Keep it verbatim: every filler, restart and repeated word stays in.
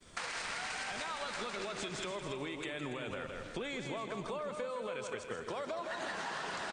And now let's look at what's in store for the weekend weather. Please welcome Chlorophyll Lettuce Crisper. Chlorophyll?